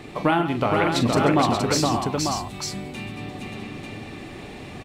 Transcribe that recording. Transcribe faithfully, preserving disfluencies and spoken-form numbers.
Ground in direction to the marks.